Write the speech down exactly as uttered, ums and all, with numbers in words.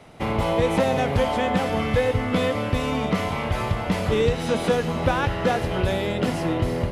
It's an affliction that won't let me be. It's a certain fact that's plain to see.